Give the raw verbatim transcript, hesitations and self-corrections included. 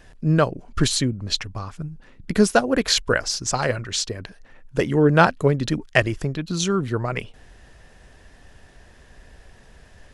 "No," pursued Mister Boffin, "because that would express, as I understand it, that you are not going to do anything to deserve your money."